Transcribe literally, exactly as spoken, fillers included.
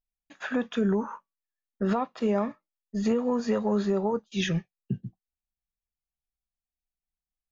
Fleuteloult, vingt et un, zéro zéro zéro Dijon